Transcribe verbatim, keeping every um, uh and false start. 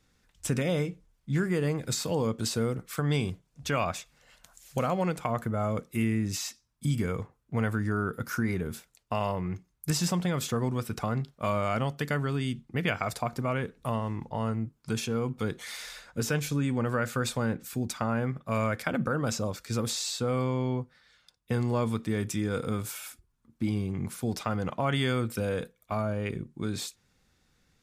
Today, you're getting a solo episode from me, Josh. What I want to talk about is ego whenever you're a creative. Um, this is something I've struggled with a ton. Uh, I don't think I really, maybe I have talked about it um, on the show, but essentially whenever I first went full time, uh, I kind of burned myself because I was so in love with the idea of being full time in audio that I was